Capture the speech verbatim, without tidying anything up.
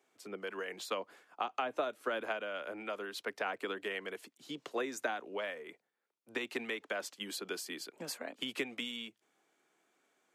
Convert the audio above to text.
It's in the mid-range. So uh, I thought Fred had a, another spectacular game. And if he plays that way, they can make best use of this season. That's right. He can be